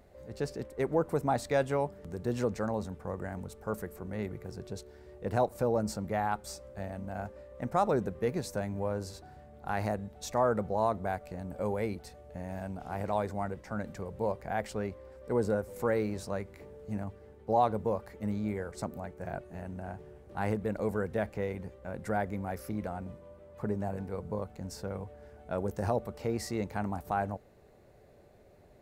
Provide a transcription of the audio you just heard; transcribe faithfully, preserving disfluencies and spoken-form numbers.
It just, it, it worked with my schedule. The digital journalism program was perfect for me because it just, it helped fill in some gaps. And, uh, and probably the biggest thing was I had started a blog back in oh eight, and I had always wanted to turn it into a book. I actually, there was a phrase like, you know, blog a book in a year, something like that. And uh, I had been over a decade uh, dragging my feet on putting that into a book. And so uh, with the help of Casey and kind of my final